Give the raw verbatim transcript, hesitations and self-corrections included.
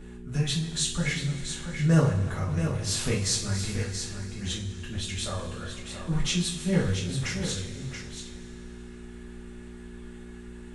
There's an expression of melancholy on his face, my dear, resumed Mister Sowerberry, which is very interesting.